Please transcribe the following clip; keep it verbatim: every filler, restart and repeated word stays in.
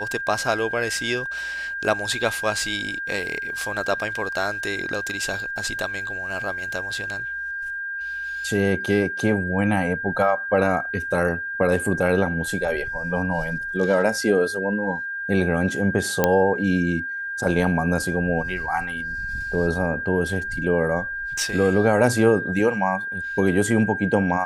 vos te pasa algo parecido, la música fue así, eh, fue una etapa importante, la utilizas así también como una herramienta emocional. Che, qué, qué buena época para estar, para disfrutar de la música viejo en los noventa. Lo que habrá sido eso cuando el grunge empezó y salían bandas así como Nirvana y todo, esa, todo ese estilo, ¿verdad? Lo, Sí. lo que habrá sido, digo más, porque yo soy un poquito más